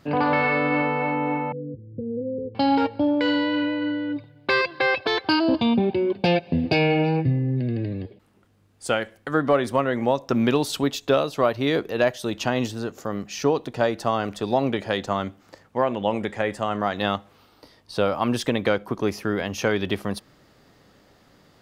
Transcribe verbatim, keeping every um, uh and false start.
So everybody's wondering what the middle switch does right here. It actually changes it from short decay time to long decay time. We're on the long decay time right now. So I'm just going to go quickly through and show you the difference.